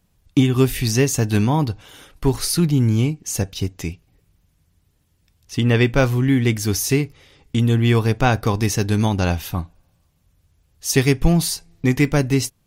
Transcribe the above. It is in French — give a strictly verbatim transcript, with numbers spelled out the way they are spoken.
Il refusait sa demande pour souligner sa piété. S'il n'avait pas voulu l'exaucer, il ne lui aurait pas accordé sa demande à la fin. Ses réponses n'étaient pas destinées